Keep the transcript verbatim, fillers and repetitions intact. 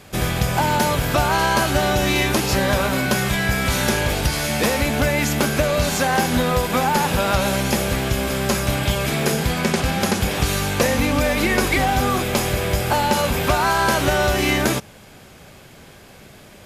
I'll follow you to any place but those I know by heart. Anywhere you go, I'll follow you.